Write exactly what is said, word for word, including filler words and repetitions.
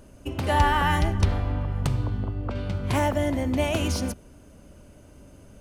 God, heaven and nations.